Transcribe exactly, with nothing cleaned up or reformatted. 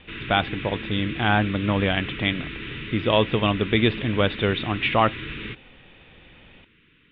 basketball team and Magnolia Entertainment. He's also one of the biggest investors on Shark